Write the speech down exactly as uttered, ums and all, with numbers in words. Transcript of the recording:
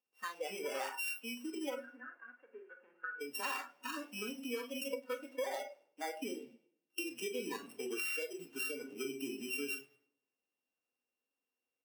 And anyway, you should be able to not actively looking for a job. I might be able to get a perfect fit. Like in, in given them over seventy percent of LinkedIn users